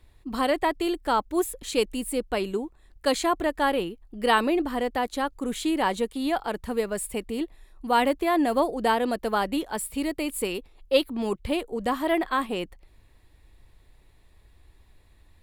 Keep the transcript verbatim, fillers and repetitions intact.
भारतातील कापूस शेतीचे पैलू कशाप्रकारे ग्रामीण भारताच्या कृषी राजकीय अर्थव्यवस्थेतील वाढत्या नवउदारमतवादी अस्थिरतेचे एक मोठे उदाहरण आहेत.